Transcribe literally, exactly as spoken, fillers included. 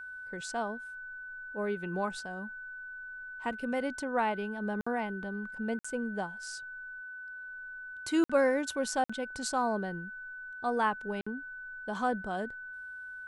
herself, or even more so, had committed to writing a memorandum commencing thus: Two birds were subject to Solomon, a lapwing, the hudbud,